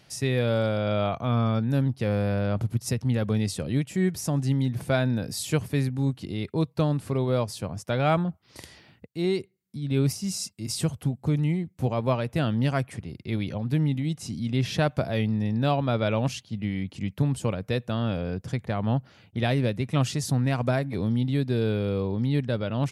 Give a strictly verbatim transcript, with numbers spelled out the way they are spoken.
C'est euh, un homme qui a un peu plus de sept mille abonnés sur YouTube, cent dix mille fans sur Facebook et autant de followers sur Instagram. Et il est aussi et surtout connu pour avoir été un miraculé. Et oui, en deux mille huit, il échappe à une énorme avalanche qui lui, qui lui tombe sur la tête, hein, euh, très clairement. Il arrive à déclencher son airbag au milieu de, au milieu de l'avalanche.